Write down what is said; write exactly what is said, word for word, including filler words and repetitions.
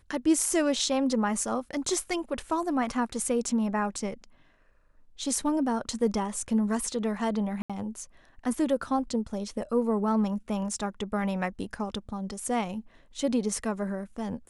I'd be so ashamed of myself, and just think what Father might have to say to me about it." She swung about to the desk and rested her head in her hands, as though to contemplate the overwhelming things Doctor Burney might be called upon to say, should he discover her offense.